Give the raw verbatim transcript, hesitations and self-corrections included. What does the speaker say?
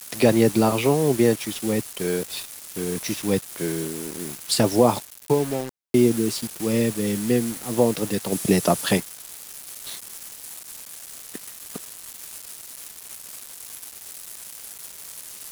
gagner de l'argent ou bien tu souhaites, euh, euh, tu souhaites euh, savoir comment créer le site web et même vendre des templates après.